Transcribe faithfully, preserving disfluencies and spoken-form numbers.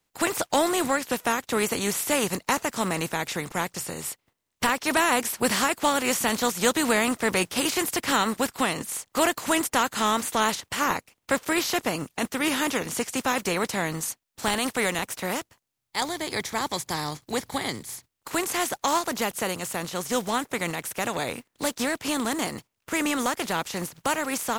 Quince only works with factories that use safe and ethical manufacturing practices. Pack your bags with high-quality essentials you'll be wearing for vacations to come with Quince. Go to quince.com slash pack for free shipping and three sixty-five day returns. Planning for your next trip? Elevate your travel style with Quince. Quince has all the jet-setting essentials you'll want for your next getaway, like European linen, premium luggage options, buttery soft